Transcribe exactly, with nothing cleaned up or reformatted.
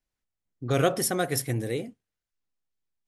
جربت سمك اسكندرية؟